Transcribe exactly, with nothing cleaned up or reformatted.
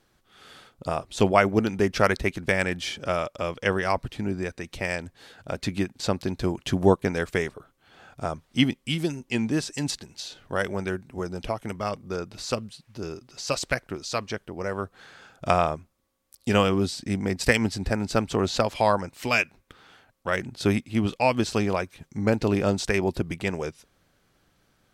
Uh, so why wouldn't they try to take advantage uh, of every opportunity that they can uh, to get something to, to work in their favor? Um, even even in this instance, right, when they're when they're talking about the the sub the, the suspect or the subject or whatever, um, you know, it was he made statements intending some sort of self harm and fled, right? So he, he was obviously like mentally unstable to begin with.